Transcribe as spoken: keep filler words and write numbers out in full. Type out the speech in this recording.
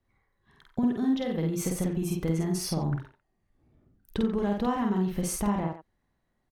Un înger venise să-l viziteze în somn. Tulburătoarea manifestare